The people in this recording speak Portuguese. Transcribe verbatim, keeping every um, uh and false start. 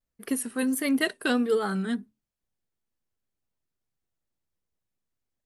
Porque você foi no seu intercâmbio lá, né?